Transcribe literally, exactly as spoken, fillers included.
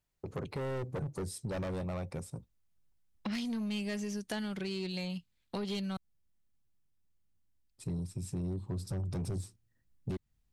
¿Por qué? Pero pues ya no había nada que hacer. Ay, no me digas eso tan horrible. Oye, no. Sí, sí, sí, justo. Entonces